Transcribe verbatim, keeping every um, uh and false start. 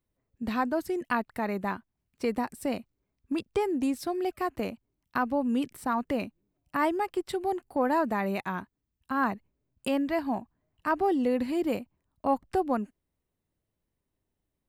ᱫᱷᱟᱫᱚᱥᱤᱧ ᱟᱴᱠᱟᱨ ᱮᱫᱟ ᱪᱮᱫᱟᱜ ᱥᱮ ᱢᱤᱫᱴᱟᱝ ᱫᱤᱥᱚᱢ ᱞᱮᱠᱟᱛᱮ ᱟᱵᱚ ᱢᱤᱫ ᱥᱟᱶᱛᱮ ᱟᱭᱢᱟ ᱠᱤᱪᱷᱩ ᱵᱚᱱ ᱠᱚᱨᱟᱣ ᱫᱟᱲᱮᱭᱟᱜᱼᱟ ᱟᱨ ᱮᱱᱨᱮᱦᱚᱸ ᱟᱵᱚ ᱞᱟᱹᱲᱦᱟᱹᱭ ᱨᱮ ᱚᱠᱛᱚ ᱵᱚᱱ